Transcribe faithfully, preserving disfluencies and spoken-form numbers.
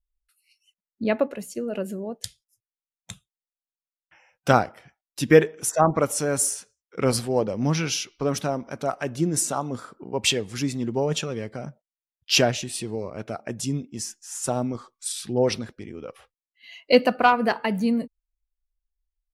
Я попросила развод. Так, теперь сам процесс развода. Можешь, потому что это один из самых, вообще в жизни любого человека, чаще всего это один из самых сложных периодов. Это правда один